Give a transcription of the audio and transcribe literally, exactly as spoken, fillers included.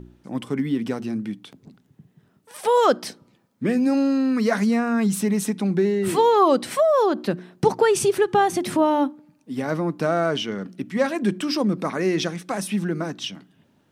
entre lui et le gardien de but. Faute! Mais non, il n'y a rien, il s'est laissé tomber. Faute, faute! Pourquoi il siffle pas cette fois? Il y a avantage. Et puis arrête de toujours me parler, j'arrive pas à suivre le match.